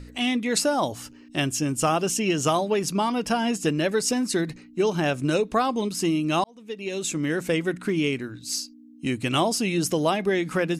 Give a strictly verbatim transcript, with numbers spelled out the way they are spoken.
and yourself. And since Odysee is always monetized and never censored, you'll have no problem seeing all the videos from your favorite creators. You can also use the library credits